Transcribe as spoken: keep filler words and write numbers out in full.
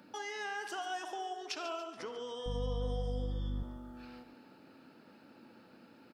也在红尘中。